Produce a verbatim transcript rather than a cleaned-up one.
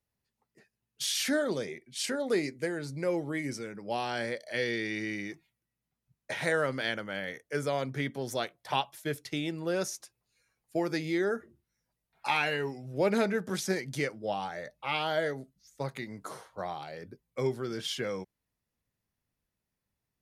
surely, surely there's no reason why a harem anime is on people's like top fifteen list for the year. I one hundred percent get why. I fucking cried over this show.